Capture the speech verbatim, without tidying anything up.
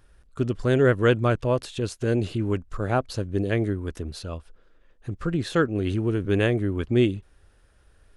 Could the planner have read my thoughts just then, he would perhaps have been angry with himself, and pretty certainly he would have been angry with me.